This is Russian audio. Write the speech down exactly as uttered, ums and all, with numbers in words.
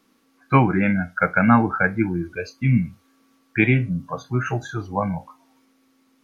В то время, как она выходила из гостиной, в передней послышался звонок.